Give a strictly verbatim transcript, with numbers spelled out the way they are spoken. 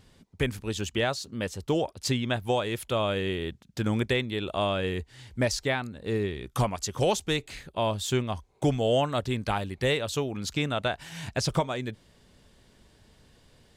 Ben Fabricius-Bjerres Matador-tema, hvorefter øh, den unge Daniel og øh, Mads Skjern øh, kommer til Korsbæk og synger Godmorgen, og det er en dejlig dag, og solen skinner. Der, altså kommer en af